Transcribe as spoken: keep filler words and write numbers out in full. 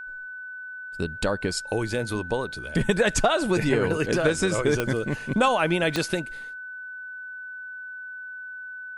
It's the darkest. Always ends with a bullet to the head. It does with you. It really does. This is... it always ends with a... No, I mean, I just think